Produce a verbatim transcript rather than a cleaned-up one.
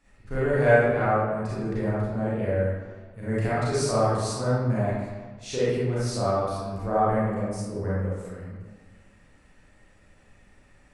put her head out into the damp night air, and the Countess saw her slim neck shaking with sobs and throbbing against the window frame.